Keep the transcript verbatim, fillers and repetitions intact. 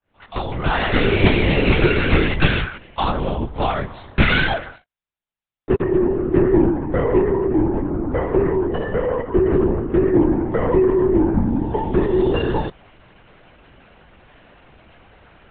O'Reilly Auto Parts.